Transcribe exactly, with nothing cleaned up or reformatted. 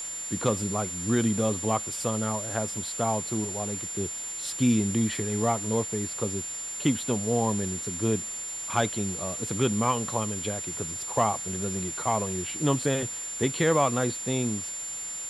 because it like really does block the sun out. It has some style to it while they get to ski and do shit. They rock North Face because it keeps them warm, and it's a good hiking. Uh, it's a good mountain climbing jacket because it's cropped and it doesn't get caught on your shit. You know what I'm saying? They care about nice things